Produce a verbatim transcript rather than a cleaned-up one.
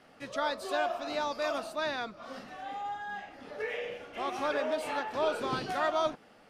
To try and set up for the Alabama Slam. Paul Clement misses a clothesline. Garbo